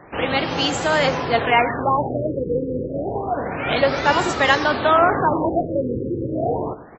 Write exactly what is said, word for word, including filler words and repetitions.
Primer piso de, del Real Plaza. Eh, los estamos esperando todos.